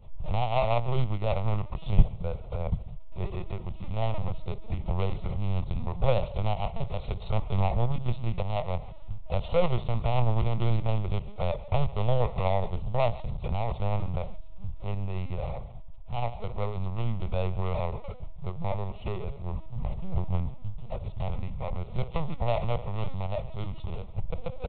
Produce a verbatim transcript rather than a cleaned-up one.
And I, I believe we got one hundred percent that uh, it, it, it was unanimous that people raised their hands and were blessed. And I, I think I said something like, well, we just need to have a, a service sometime when we don't do anything but just uh, thank the Lord for all of his blessings. And I was down in the, in the uh, house that were in the room today where our, the my little shed were, when I just kind of need my, just some people have enough for the rest of my hat food shed.